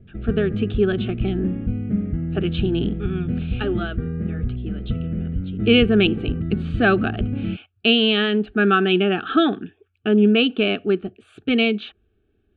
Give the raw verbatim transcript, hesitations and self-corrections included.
for their tequila chicken fettuccine. Mm, I love their tequila chicken fettuccine. It is amazing. It's so good. And my mom made it at home. And you make it with spinach,